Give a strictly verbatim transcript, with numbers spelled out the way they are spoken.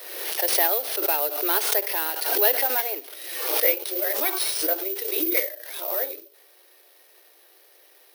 herself about MasterCard. Welcome, Marijn. Thank you very much. Lovely to be here. How are you?